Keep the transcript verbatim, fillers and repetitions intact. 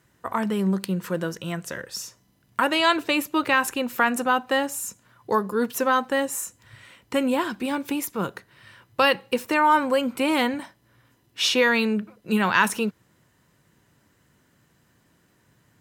Or are they looking for those answers? Are they on Facebook asking friends about this or groups about this? Then yeah, be on Facebook. But if they're on LinkedIn, sharing, you know, asking